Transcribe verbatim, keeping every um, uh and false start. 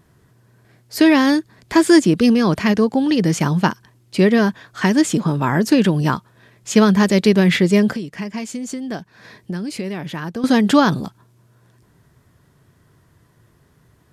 虽然他自己并没有太多功利的想法，觉着孩子喜欢玩最重要，希望他在这段时间可以开开心心的，能学点啥都算赚了。